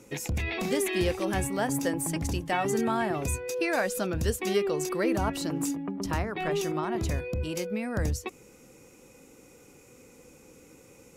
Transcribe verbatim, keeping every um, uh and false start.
This vehicle has less than sixty thousand miles. Here are some of this vehicle's great options: tire pressure monitor, heated mirrors,